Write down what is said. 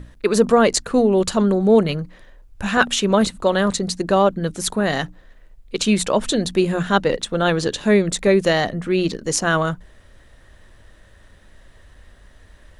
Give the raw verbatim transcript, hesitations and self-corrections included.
It was a bright, cool autumnal morning. Perhaps she might have gone out into the garden of the square. It used often to be her habit when I was at home to go there and read at this hour.